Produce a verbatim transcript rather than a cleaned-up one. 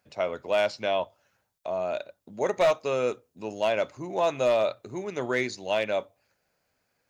Tyler Glasnow. Uh, what about the the lineup? Who on the who in the Rays lineup